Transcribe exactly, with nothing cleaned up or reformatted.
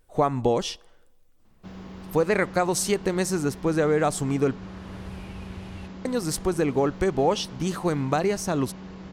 Juan Bosch, fue derrocado siete meses después de haber asumido el... Años después del golpe, Bosch dijo en varias alusiones